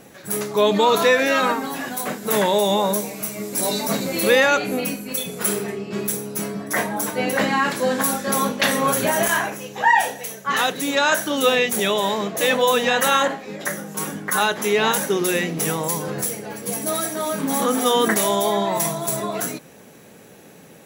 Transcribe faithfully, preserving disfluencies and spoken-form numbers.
Como te vea, no, vea. Como te vea con otro te voy a dar. A ti a tu dueño te voy a dar. A ti a tu dueño. No, no, no, no, no.